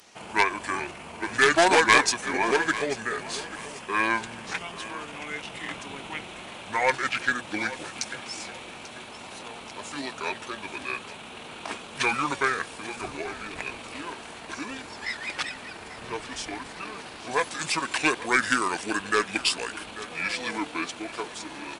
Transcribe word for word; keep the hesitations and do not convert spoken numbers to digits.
Right, okay. But Neds, call them Neds if you like. Why do they call them Neds? Um... Stands for non-educated delinquent. Non-educated delinquent. Yes. I feel like I'm kind of a Ned. No, you're in a band. I feel like I want to be a Ned. Yeah. Really? I feel sorry for you. We'll have to insert a clip right here of what a Ned looks like. You usually wear baseball caps.